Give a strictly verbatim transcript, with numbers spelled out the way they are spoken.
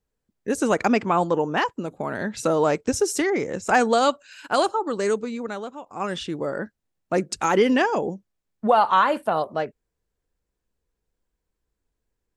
this is like, I'm making my own little map in the corner. So like, this is serious. I love, I love how relatable you were, and I love how honest you were. Like, I didn't know. Well, I felt like